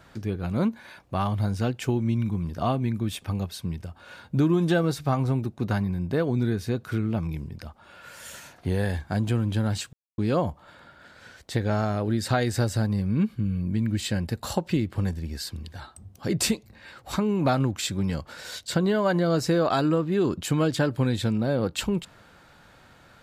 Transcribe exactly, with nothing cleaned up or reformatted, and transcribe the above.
돼가는 마흔한 살 조민구입니다. 아, 민구 씨 반갑습니다. 누룽지 하면서 방송 듣고 다니는데 오늘에서야 글을 남깁니다. 예, 안전운전 하시고요. 제가 우리 사이사사님 음, 민구 씨한테 커피 보내드리겠습니다. 화이팅! 황만욱 씨군요. 천희영 안녕하세요. I love you. 주말 잘 보내셨나요? 청